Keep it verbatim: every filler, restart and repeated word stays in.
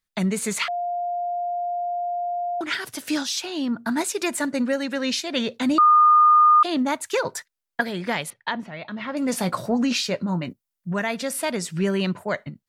And this is how you don't have to feel shame unless you did something really, really shitty. And shame, that's guilt. Okay, you guys, I'm sorry. I'm having this like holy shit moment. What I just said is really important.